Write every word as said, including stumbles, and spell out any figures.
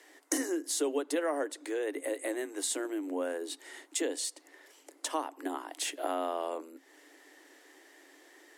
So what did our hearts good, and, and then the sermon was just top notch. Um,